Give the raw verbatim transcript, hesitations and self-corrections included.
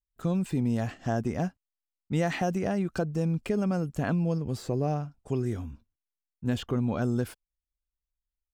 كن في مياه هادئة. مياه هادئة يقدم كلمة للتأمل والصلاة كل يوم. نشكر مؤلف